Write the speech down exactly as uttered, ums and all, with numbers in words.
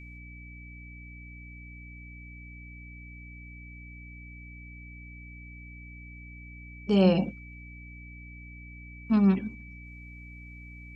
네. 음.